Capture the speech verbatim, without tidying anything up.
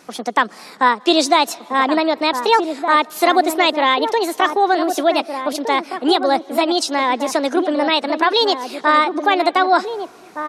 в общем-то, там а, переждать а, минометный обстрел. А, с работы снайпера никто не застрахован. Ну, сегодня, в общем-то, не было замечено диверсионной группы именно на этом направлении. А, буквально до того...